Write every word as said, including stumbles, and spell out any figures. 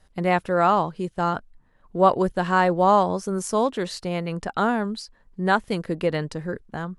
And after all, he thought, what with the high walls and the soldiers standing to arms, nothing could get in to hurt them.